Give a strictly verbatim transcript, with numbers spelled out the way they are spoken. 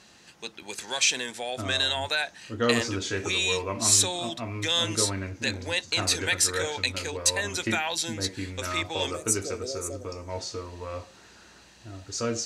with with Russian involvement um, and all that. Regardless and of the shape we of the world, I'm, I'm, sold I'm, I'm, guns I'm going in, that in went into Mexico and killed well. tens of thousands making, of people. Uh, physics episodes, but I'm also, uh, uh, besides